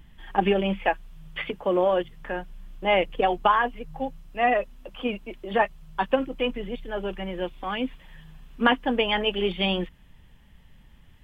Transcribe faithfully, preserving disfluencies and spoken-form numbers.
a violência psicológica, né, que é o básico, né, que já há tanto tempo existe nas organizações, mas também a negligência,